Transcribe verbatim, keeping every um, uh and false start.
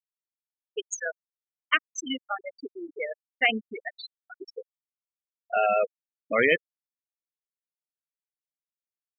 It's an absolute honor to be here. Thank you, Ashton. Uh, Mariette?